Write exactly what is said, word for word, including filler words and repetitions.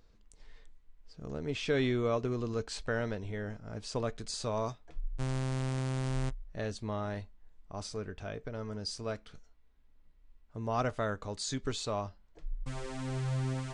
So let me show you, I'll do a little experiment here. I've selected saw as my oscillator type, and I'm going to select a modifier called super saw.